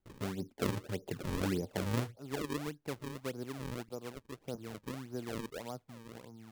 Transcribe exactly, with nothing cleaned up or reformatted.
وبتاعتها بتبقى غالية، فاهمة؟ زائد ان انت في مدربين اللي بيدربوك لسه قبل ما تنزل ويبقى معاك